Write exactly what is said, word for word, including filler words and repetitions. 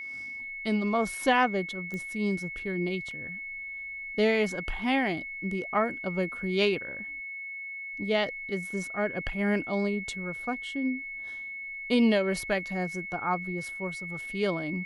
in the most savage of the scenes of pure nature, there is apparent the art of a creator. Yet, is this art apparent only to reflection? In no respect has it the obvious force of a feeling.